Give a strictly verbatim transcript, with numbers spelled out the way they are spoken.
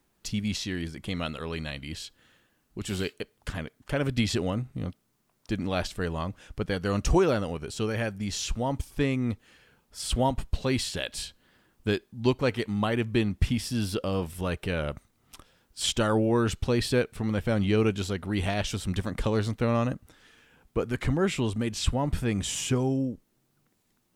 T V series that came out in the early nineties, which was a, a kind of kind of a decent one. You know, didn't last very long, but they had their own toy line with it. So they had the Swamp Thing Swamp play set that looked like it might have been pieces of like a Star Wars playset from when they found Yoda just like rehashed with some different colors and thrown on it. But the commercials made Swamp Thing so